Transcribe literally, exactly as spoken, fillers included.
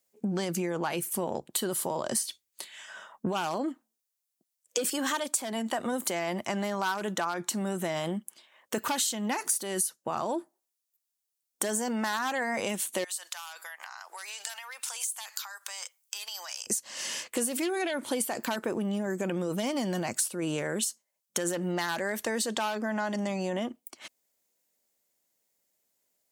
live your life full to the fullest? Well, if you had a tenant that moved in and they allowed a dog to move in, the question next is, well, does it matter if there's a dog or not? Were you going to replace that carpet anyways? Because if you were going to replace that carpet when you were going to move in in the next three years, does it matter if there's a dog or not in their unit?